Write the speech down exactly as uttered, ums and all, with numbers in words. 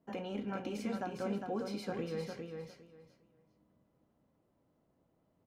tenir notícies d'Antoni Puig i Sorribes.